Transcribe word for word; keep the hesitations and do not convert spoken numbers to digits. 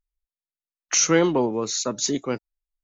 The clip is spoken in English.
Trimble was subsequently